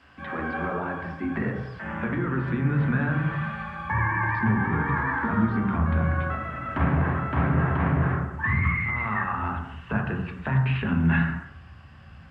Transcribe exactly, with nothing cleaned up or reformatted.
Twins were alive to see this. Have you ever seen this man? It's no good. I'm losing contact. Ah, satisfaction.